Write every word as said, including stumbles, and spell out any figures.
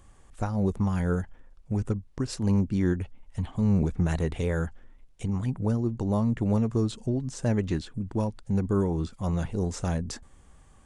foul with mire, with a bristling beard, and hung with matted hair. It might well have belonged to one of those old savages who dwelt in the burrows on the hillsides.